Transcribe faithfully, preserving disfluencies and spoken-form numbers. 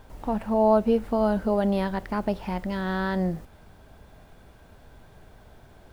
ขอโทษพี่เฟิร์นคือวันนี้กัดก้าไปแคสงาน